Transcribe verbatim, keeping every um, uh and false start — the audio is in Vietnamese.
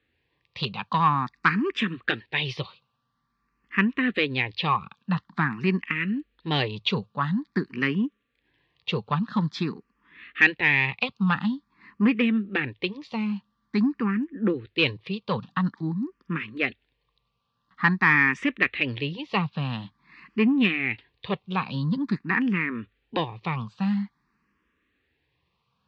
thì đã có tám trăm cầm tay rồi. Hắn ta về nhà trọ đặt vàng lên án, mời chủ quán tự lấy. Chủ quán không chịu, hắn ta ép mãi mới đem bản tính ra, tính toán đủ tiền phí tổn ăn uống mà nhận. Hắn ta xếp đặt hành lý ra về, đến nhà thuật lại những việc đã làm, bỏ vàng ra.